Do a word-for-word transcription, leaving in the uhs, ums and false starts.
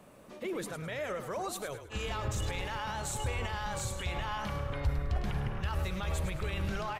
He was the mayor of Roseville. The old spinner, spinner, spinner. Nothing makes me grin like